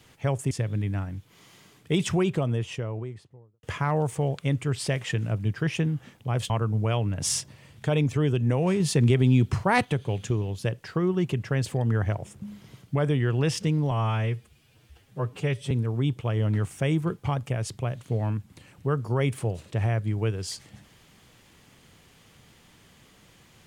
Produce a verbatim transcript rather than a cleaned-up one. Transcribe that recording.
Healthy seventy-nine. Each week on this show, we explore the powerful intersection of nutrition, life's modern wellness, cutting through the noise and giving you practical tools that truly can transform your health. Whether you're listening live or catching the replay on your favorite podcast platform, we're grateful to have you with us.